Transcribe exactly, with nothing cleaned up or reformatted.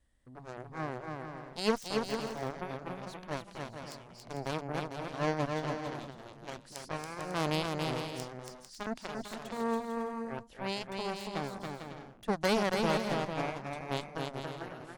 You think you those playthings, and they rip all over you like so many ants, sometimes two or three people, till they had enough to make believe